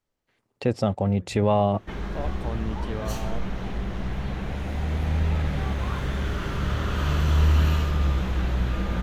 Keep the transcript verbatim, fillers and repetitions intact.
てつさん、こんにちは。あ、こんにちは。